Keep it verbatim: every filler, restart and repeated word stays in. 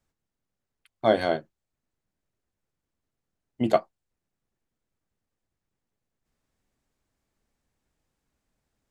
はいはい。見た。